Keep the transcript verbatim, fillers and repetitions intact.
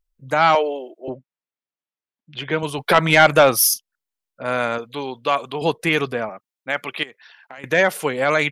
dar o, o digamos, o caminhar das, uh, do, do, do roteiro dela, né? Porque a ideia foi ela ir